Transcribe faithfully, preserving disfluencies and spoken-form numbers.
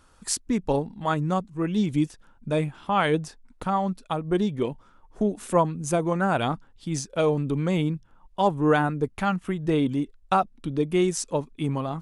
Six people might not believe it, they hired Count Alberigo, who from Zagonara, his own domain, overran the country daily up to the gates of Imola.